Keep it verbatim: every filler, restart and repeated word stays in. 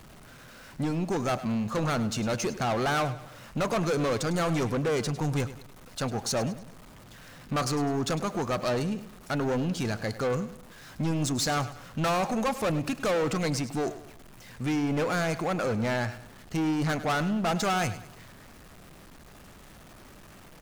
Những cuộc gặp không hẳn chỉ nói chuyện tào lao, nó còn gợi mở cho nhau nhiều vấn đề trong công việc, trong cuộc sống. Mặc dù trong các cuộc gặp ấy, ăn uống chỉ là cái cớ, nhưng dù sao, nó cũng góp phần kích cầu cho ngành dịch vụ. Vì nếu ai cũng ăn ở nhà, thì hàng quán bán cho ai?